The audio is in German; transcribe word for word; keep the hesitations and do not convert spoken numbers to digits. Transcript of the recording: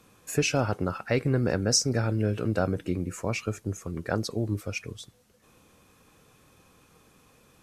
Fischer hat nach eigenem Ermessen gehandelt und damit gegen die Vorschriften von ganz oben verstoßen.